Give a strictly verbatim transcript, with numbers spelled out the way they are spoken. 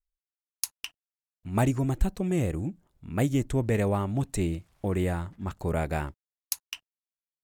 Marigũ matatũ meru maigĩtwo mbere wa mũtĩ ũrĩa makũraga.